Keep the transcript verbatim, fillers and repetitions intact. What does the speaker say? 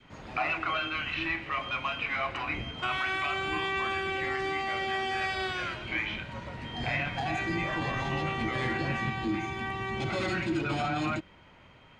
I am Commander Rishi from the Montreal Police. I'm responsible for the security of this demonstration. I am sitting here for a moment for your attention, please. According to the dialogue.